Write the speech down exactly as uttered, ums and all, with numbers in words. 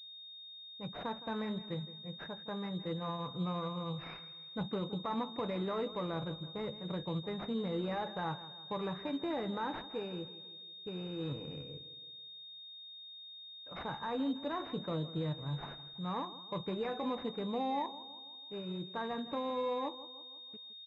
Exactamente, exactamente. No, nos, nos preocupamos por el hoy, por la recompe- recompensa inmediata, por la gente además que, que, o sea, hay un tráfico de tierras, ¿no? Porque ya como se quemó, eh, talan todo